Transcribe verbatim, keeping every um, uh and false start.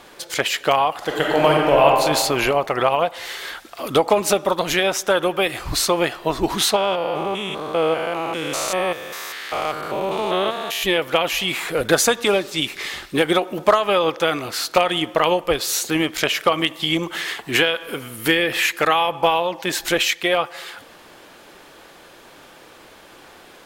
v přeškách, tak jako mají Poláci, Slže a tak dále. Dokonce, protože je z té doby Husovi, Husovi v dalších desetiletích někdo upravil ten starý pravopis s těmi přeškami tím, že vyškrábal ty spřešky a